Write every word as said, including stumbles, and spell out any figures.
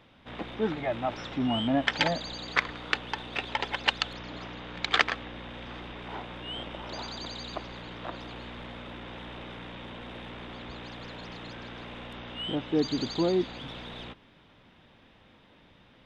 We've got enough for a few more minutes there. Left edge of the plate.